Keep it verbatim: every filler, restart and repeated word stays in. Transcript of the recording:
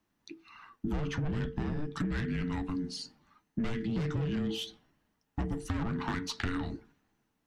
Virtually all Canadian ovens make legal use of the Fahrenheit scale.